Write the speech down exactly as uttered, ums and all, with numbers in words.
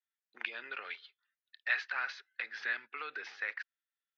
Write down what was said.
Genroj estas ekzemplo de sekso.